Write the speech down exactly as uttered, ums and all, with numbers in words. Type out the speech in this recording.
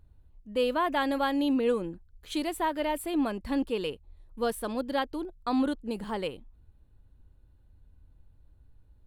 देवादानवांनी मिळून क्षीरसागराचे मंथन केले व समुद्रातून अमृत निघाले.